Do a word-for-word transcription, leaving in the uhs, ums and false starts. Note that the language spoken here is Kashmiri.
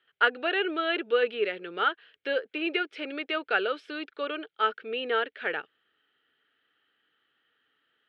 اکبرن مٲرۍ بٲغی رہنما تہٕ تہنٛدٮ۪و ژھنمٕتٮ۪و کلو سۭتۍ کوٚرُن اکھ مینار کھڑا۔